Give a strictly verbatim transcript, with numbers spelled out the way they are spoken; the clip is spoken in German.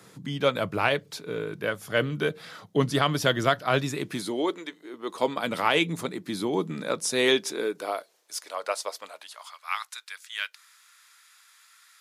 Biedern, er bleibt äh, der Fremde. Und Sie haben es ja gesagt, all diese Episoden, die bekommen einen Reigen von Episoden erzählt. Äh, da ist genau das, was man natürlich auch erwartet. Der Fiat